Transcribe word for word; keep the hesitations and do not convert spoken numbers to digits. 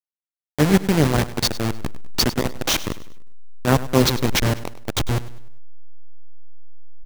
Everything in life is so physical. Now close to a track.